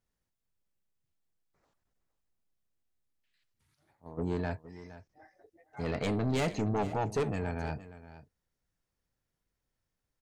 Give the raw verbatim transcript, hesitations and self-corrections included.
Ồ, vậy là vậy là em đánh giá chuyên môn của ông sếp này là, là